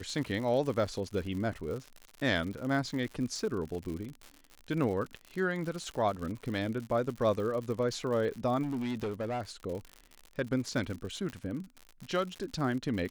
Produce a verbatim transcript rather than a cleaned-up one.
sinking all the vessels that he met with, and amassing a considerable booty, De Noort, hearing that a squadron commanded by the brother of the Viceroy Don Luis de Velasco had been sent in pursuit of him, judged it time to make